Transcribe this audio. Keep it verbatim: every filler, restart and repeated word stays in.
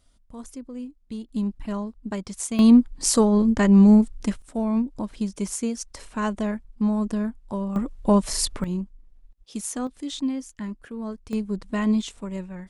possibly be impelled by the same soul that moved the form of his deceased father, mother, or offspring. His selfishness and cruelty would vanish forever.